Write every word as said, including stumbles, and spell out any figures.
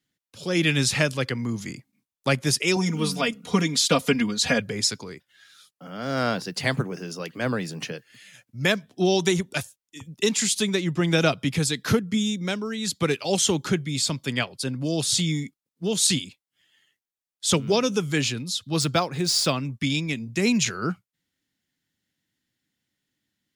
played in his head like a movie. Like this alien was like putting stuff into his head, basically. Ah, so tampered with his like memories and shit. Mem- well, they uh, interesting that you bring that up because it could be memories, but it also could be something else, and we'll see. We'll see. So mm. one of the visions was about his son being in danger.